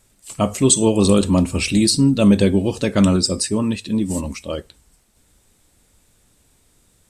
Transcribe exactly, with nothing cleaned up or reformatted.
Abflussrohre sollte man verschließen, damit der Geruch der Kanalisation nicht in die Wohnung steigt.